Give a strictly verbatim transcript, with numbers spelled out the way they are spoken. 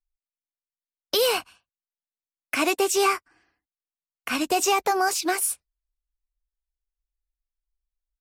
いえ、カルテジア、カルテジアと申します。